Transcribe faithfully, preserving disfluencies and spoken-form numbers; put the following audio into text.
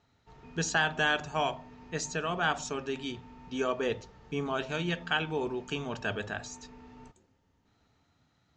به سردردها، اضطراب افسردگی، دیابت، بیماریهای قلب و عروقی مرتبط است.